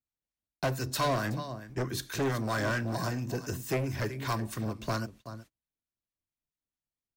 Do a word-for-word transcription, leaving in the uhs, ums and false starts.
At the time, it was clear in my own mind that the thing had come from the planet.